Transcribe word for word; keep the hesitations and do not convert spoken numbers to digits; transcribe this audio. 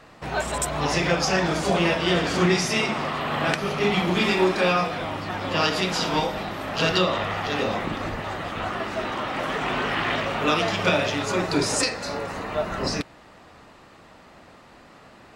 Quand c'est comme ça, il ne faut rien dire, il faut laisser la pureté du bruit des moteurs, car effectivement, j'adore, j'adore. Alors équipage, il faut être sept.